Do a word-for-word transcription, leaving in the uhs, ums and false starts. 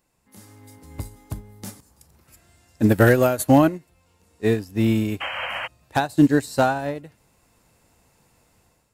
And the very last one is the passenger side